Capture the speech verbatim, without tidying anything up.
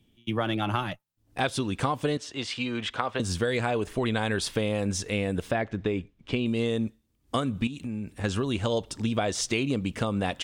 running on high. Absolutely. Confidence is huge. Confidence is very high with 49ers fans, and the fact that they came in unbeaten has really helped Levi's Stadium become that